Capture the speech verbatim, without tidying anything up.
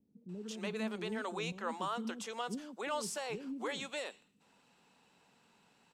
Maybe they haven't been here in a week or a month or two months. We don't say, where you been?